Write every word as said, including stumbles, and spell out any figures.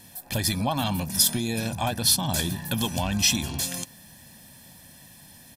placing one arm of the spear either side of the wine shield.